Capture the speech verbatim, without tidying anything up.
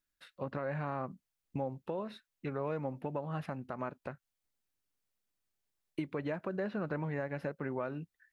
otra vez a Mompox y luego de Mompox vamos a Santa Marta. Y pues ya después de eso no tenemos idea qué hacer, pero igual